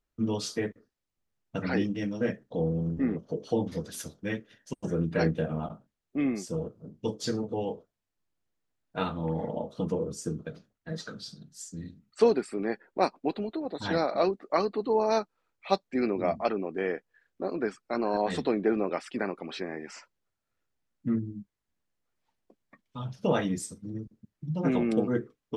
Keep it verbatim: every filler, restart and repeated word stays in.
運動して、なんかはい。人間のね、こう、うん。こう本能ですよね。外にいたはい。いみたいなのは、うん。そう、どっちもこう、あの、コントロールするみたいな大事かもしれないですね。そうですね。まあ、もともと私はい。がアウト、アウトドア派っていうのうん。があるので、なので、あの、はい。外に出るのが好きなのかもしれないです。うん。あ、人はいいですよね。本当なんか飛うん。ぶと